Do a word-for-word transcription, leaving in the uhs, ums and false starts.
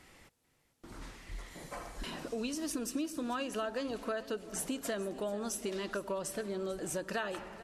U izvesnom smislu moje izlaganje koje je to sticajem okolnosti nekako ostavljeno za kraj